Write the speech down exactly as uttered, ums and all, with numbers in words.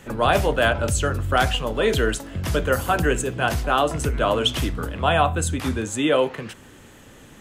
and rival that of certain fractional lasers, but they're hundreds if not thousands of dollars cheaper. In my office we do the Z O control